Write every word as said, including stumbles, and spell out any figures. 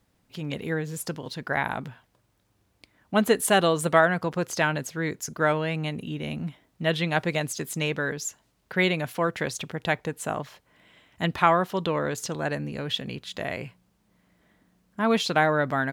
can get irresistible to grab. Once it settles, the barnacle puts down its roots, growing and eating, nudging up against its neighbors, creating a fortress to protect itself, and powerful doors to let in the ocean each day. I wish that I were a barnacle.